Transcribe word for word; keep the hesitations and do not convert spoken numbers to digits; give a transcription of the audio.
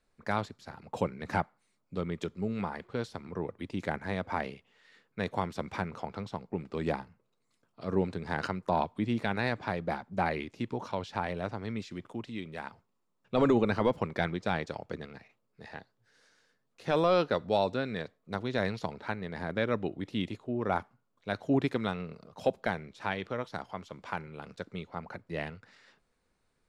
เก้าสิบสามคนนะครับโดยมีจุดมุ่งหมายเพื่อสำรวจวิธีการให้อภัยในความสัมพันธ์ของทั้งสองกลุ่มตัวอย่างรวมถึงหาคำตอบวิธีการให้อภัยแบบใดที่พวกเขาใช้แล้วทำให้มีชีวิตคู่ที่ยืนยาวเรามาดูกันนะครับว่าผลการวิจัยจะออกเป็นยังไงนะฮะเคลเลอร์กับวอลเดนเนี่ยนักวิจัยทั้งสองท่านเนี่ยนะฮะได้ระบุวิธีที่คู่รักและคู่ที่กำลังคบกันใช้เพื่อรักษาความสัมพันธ์หลังจากมีความขัดแย้ง